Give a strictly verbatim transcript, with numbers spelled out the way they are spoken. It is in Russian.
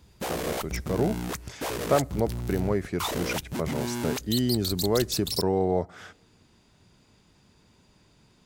точка ру. Там кнопка «Прямой эфир». Слушайте, пожалуйста. И не забывайте про